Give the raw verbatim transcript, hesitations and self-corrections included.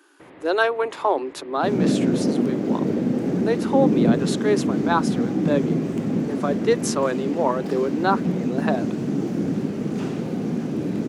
Then I went home to my mistress's wigwam, and they told me I disgraced my master with begging. If I did so any more, they would knock me in the head.